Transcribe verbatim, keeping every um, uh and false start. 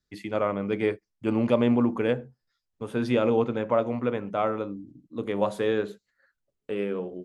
medicina realmente, que yo nunca me involucré. No sé si algo vos tenés para complementar lo que vos haces, eh, o